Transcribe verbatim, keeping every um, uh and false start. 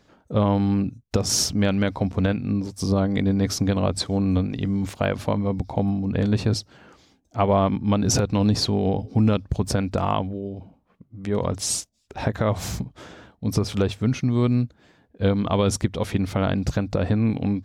ähm, dass mehr und mehr Komponenten sozusagen in den nächsten Generationen dann eben freie Firmware bekommen und ähnliches. Aber man ist halt noch nicht so hundert Prozent da, wo wir als Hacker uns das vielleicht wünschen würden. Ähm, aber es gibt auf jeden Fall einen Trend dahin und